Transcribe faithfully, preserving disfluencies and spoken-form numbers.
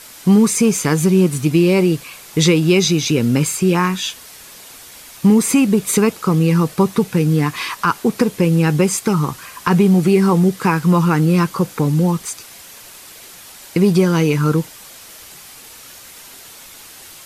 musí sa zriecť viery, že Ježiš je Mesiáš, musí byť svedkom jeho potupenia a utrpenia bez toho, aby mu v jeho mukách mohla nejako pomôcť. Videla jeho ruku,